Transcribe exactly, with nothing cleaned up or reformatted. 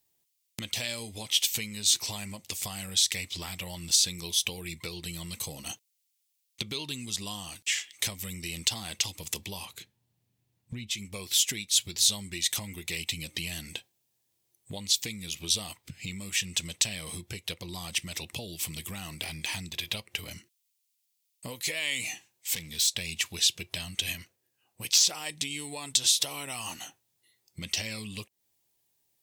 Mateo watched fingers climb up the fire escape ladder on the single-story building on the corner. The building was large, covering the entire top of the block, reaching both streets with zombies congregating at the end. Once Fingers was up, he motioned to Mateo, who picked up a large metal pole from the ground and handed it up to him. "Okay," Fingers Stage whispered down to him. "Which side do you want to start on?" Mateo looked